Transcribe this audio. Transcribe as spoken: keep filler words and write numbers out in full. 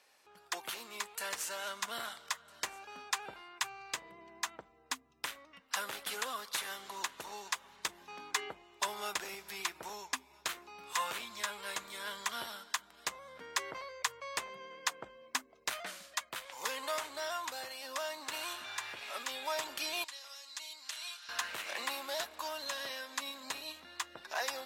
Ukinitazama amikiro changu boo, oh my baby boo, hoi nyanga nyanga. Wendo nambari wani, ami wengine wanini, animekula ya mini, ayo